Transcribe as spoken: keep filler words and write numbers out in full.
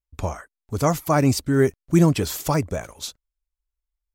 apart. With our fighting spirit, we don't just fight battles.